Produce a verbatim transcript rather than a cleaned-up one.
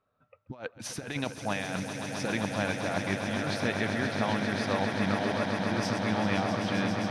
But setting a plan setting a plan of attack, if you're sa if you're telling yourself, "You know what? This is the only option."